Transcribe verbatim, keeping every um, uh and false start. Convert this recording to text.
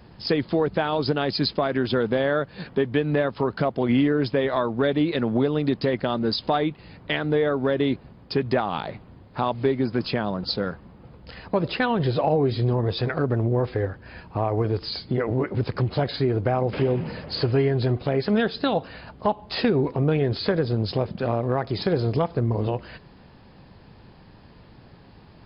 Say four thousand ISIS fighters are there. They've been there for a couple years. They are ready and willing to take on this fight, and they are ready to die. How big is the challenge, sir? Well, the challenge is always enormous in urban warfare, uh, with its, you know, with the complexity of the battlefield, civilians in place. I mean, there's still up to a million citizens left, uh, Iraqi citizens left in Mosul.